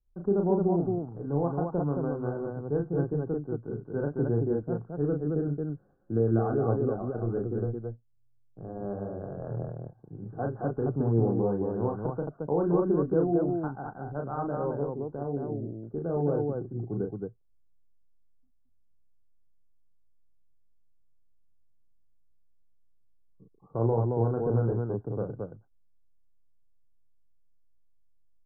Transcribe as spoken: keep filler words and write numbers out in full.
كده برضه اللي هو حتى ما ما ما ما تنساش انك انت ت- ت- تركز زي كده فاهم تقريبا فيلم فيلم ل- لعلي ربيع او حاجه زي كده. آه، مش عارف حتى اسمه ايه والله يعني هو حتى هو اللي واكل الجو ومحقق مش عارف اعلى ايرادات وبتاع وكده هو سيكو ده. خلاص وانا كمان اتفقنا.